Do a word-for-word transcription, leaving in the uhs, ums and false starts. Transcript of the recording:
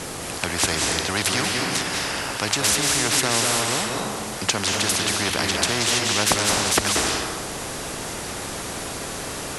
how do you say, the review, by just seeing for yourself in terms of just the degree of agitation, restlessness,